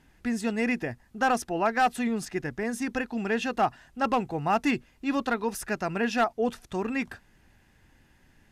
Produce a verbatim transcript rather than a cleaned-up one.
Пензионерите да располагаат со јунските пензии преку мрежата на банкомати и во трговската мрежа од вторник.